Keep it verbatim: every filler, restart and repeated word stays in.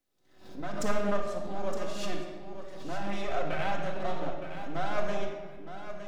من تأمل خطورة الشرك، ما هي أبعاد الأمر، ماذا